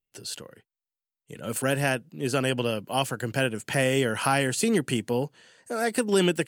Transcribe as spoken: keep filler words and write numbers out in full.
the story. You know, if Red Hat is unable to offer competitive pay or hire senior people, that could limit the